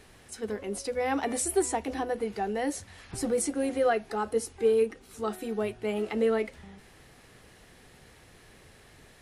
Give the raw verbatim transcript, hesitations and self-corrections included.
for their Instagram, and this is the second time that they've done this. So basically they like got this big fluffy white thing and they like